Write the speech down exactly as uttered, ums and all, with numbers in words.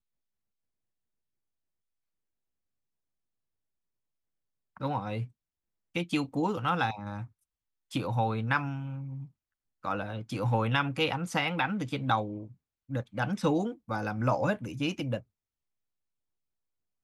Đúng rồi, cái chiêu cuối của nó là triệu hồi năm, gọi là triệu hồi năm cái ánh sáng đánh từ trên đầu địch đánh xuống và làm lộ hết vị trí team địch.